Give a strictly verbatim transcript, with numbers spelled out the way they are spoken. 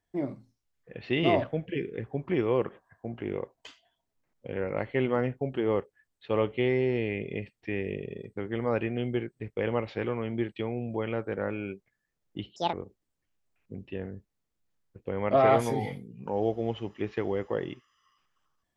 Mío. Eh, Sí, es No, cumpli- es cumplidor, es cumplidor. La verdad es que el man es cumplidor. Solo que este, creo que el Madrid no invirtió, después de Marcelo no invirtió en un buen lateral izquierdo, izquierdo, ¿me entiendes? Después de ah, Marcelo sí. no, no hubo como suplir ese hueco ahí.